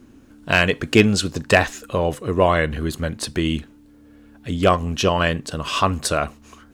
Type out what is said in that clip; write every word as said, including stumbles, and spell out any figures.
And it begins with the death of Orion, who is meant to be a young giant and a hunter